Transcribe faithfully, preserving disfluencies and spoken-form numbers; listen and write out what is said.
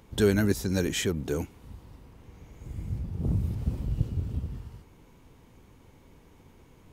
doing everything that it should do.